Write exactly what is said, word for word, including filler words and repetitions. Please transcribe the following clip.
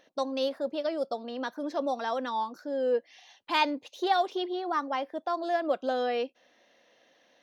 ตรงนี้คือพี่ก็อยู่ตรงนี้มาครึ่งชั่วโมงแล้วน้องคือแพลนเที่ยวที่พี่วางไว้คือต้องเลื่อนหมดเลย